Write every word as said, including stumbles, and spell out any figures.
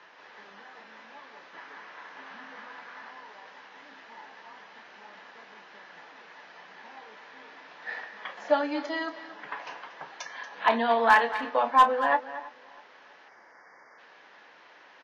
So YouTube, I know a lot of people are probably laughing.